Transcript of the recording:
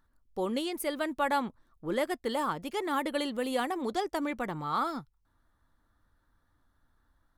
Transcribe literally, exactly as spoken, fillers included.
பொன்னியின் செல்வன் படம் உலகத்துல அதிக நாடுகளில் வெளியான முதல் தமிழ் படமா?